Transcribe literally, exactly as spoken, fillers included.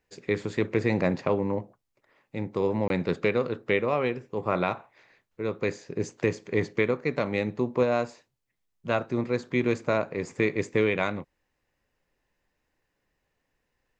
eso siempre se engancha a uno en todo momento. Espero, espero, a ver, ojalá, pero pues este, es- espero que también tú puedas darte un respiro esta, este, este verano.